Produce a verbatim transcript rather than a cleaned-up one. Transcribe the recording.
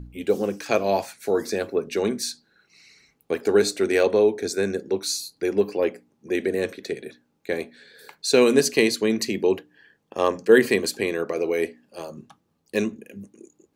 You don't want to cut off, for example, at joints, like the wrist or the elbow, because then it looks they look like they've been amputated. Okay, so in this case, Wayne Thiebaud, um, very famous painter, by the way, um, and